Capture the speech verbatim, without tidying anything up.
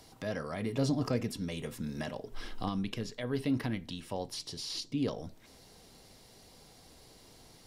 better, right? It doesn't look like it's made of metal um, because everything kind of defaults to steel.